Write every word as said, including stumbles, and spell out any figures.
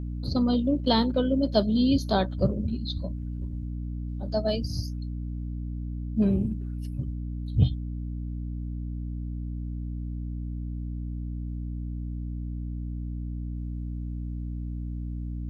समझ लूं, प्लान कर लूं, मैं तभी स्टार्ट करूंगी इसको, अदरवाइज। हम्म।